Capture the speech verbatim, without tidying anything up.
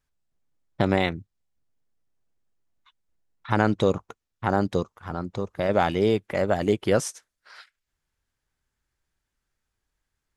تمام. حنان ترك. حنان ترك. حنان ترك، عيب عليك، عيب عليك يا اسطى.